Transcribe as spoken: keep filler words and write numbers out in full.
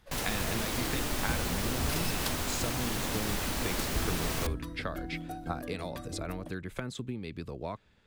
and, and like you think pattern minimize, someone is going to face a criminal code charge uh, in all of this. I don't know what their defense will be. Maybe they'll walk